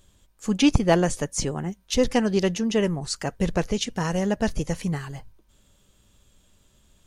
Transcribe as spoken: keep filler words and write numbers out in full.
Fuggiti dalla stazione, cercano di raggiungere Mosca per partecipare alla partita finale.